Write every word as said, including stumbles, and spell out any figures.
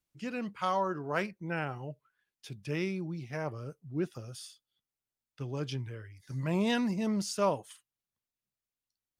get empowered right now. Today we have a, with us the legendary, the man himself,